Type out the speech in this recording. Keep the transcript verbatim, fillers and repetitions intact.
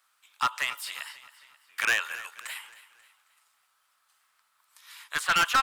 Atenție! Grele lupte! Însă în acea